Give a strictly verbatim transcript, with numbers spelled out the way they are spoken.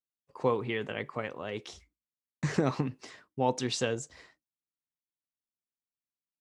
quote here that I quite like. um, Walter says,